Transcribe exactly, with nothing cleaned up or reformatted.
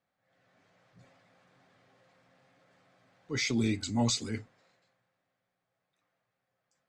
Bush leagues mostly.